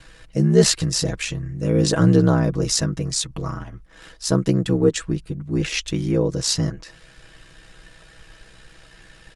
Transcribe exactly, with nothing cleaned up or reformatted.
In this conception, there is undeniably something sublime, something to which we could wish to yield assent.